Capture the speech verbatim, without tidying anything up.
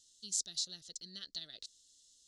special effort in that direction.